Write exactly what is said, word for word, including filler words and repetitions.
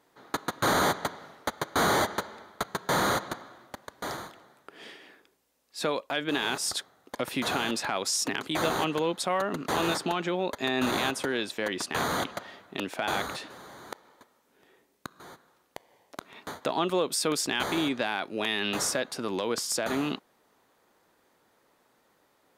So I've been asked a few times how snappy the envelopes are on this module, and the answer is very snappy. In fact, the envelope's so snappy that when set to the lowest setting